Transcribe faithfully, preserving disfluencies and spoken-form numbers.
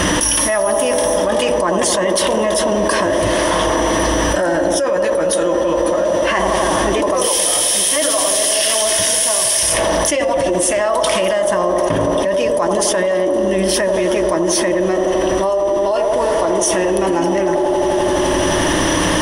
係啊，揾啲揾啲滾水沖一沖佢。誒，即係揾啲滾水碌一碌佢。係，揾啲滾水。唔使落嘅，我就即係我平時喺屋企咧，就有啲滾水啊，暖水會有啲滾水咁樣，攞攞一杯滾水咁樣淋一淋。